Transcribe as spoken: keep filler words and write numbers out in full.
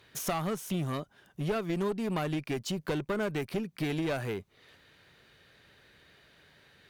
साहस सिंह या विनोदी मालिकेची कल्पना देखील केली आहे.